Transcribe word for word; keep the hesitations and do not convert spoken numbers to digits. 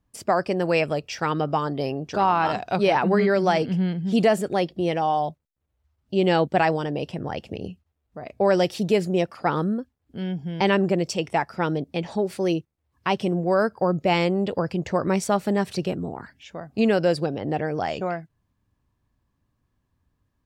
spark in the way of like trauma bonding drama. Got it. Okay. Yeah, where mm-hmm, you're like, mm-hmm. he doesn't like me at all, you know, but I want to make him like me. Right. Or like he gives me a crumb mm-hmm. and I'm going to take that crumb and, and hopefully I can work or bend or contort myself enough to get more. Sure. You know those women that are like, sure.